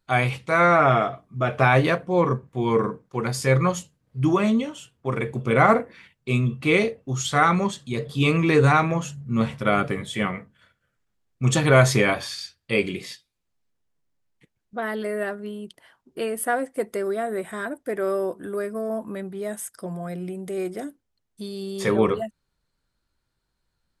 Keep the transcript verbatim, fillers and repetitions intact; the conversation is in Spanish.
a esta batalla por, por, por hacernos dueños, por recuperar en qué usamos y a quién le damos nuestra atención. Muchas gracias, Eglis. Vale, David. Eh, sabes que te voy a dejar, pero luego me envías como el link de ella y lo voy Seguro. a